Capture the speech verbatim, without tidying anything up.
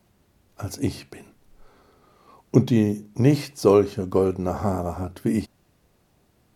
als ich bin und die nicht solche goldene Haare hat wie ich.